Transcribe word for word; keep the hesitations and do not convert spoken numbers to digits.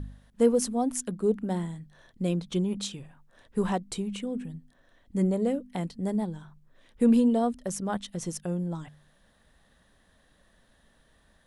There was once a good man named Jannuccio, who had two children, Nanillo and Nanella, whom he loved as much as his own life.